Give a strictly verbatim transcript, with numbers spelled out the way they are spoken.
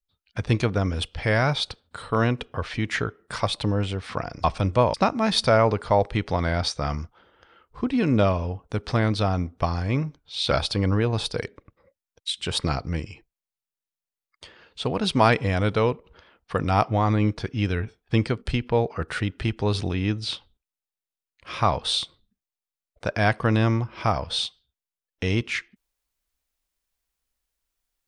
I think of them as past, current, or future customers or friends, often both. It's not my style to call people and ask them, who do you know that plans on buying, investing in real estate? It's just not me. So what is my antidote for not wanting to either think of people or treat people as leads? HOUSE. The acronym HOUSE. H